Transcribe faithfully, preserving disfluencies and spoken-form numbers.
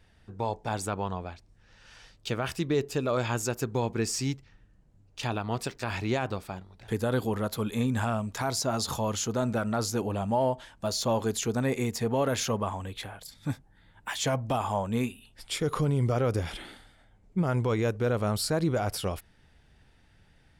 باب بر زبان آورد که وقتی به اطلاع حضرت باب رسید کلمات قهریه ادا فرمودند. پدر قرةالعین هم ترس از خوار شدن در نزد علما و ساقط شدن اعتبارش را بهانه کرد. عجب بهانه‌ای. چه کنیم برادر؟ من باید بروم سری به اطراف.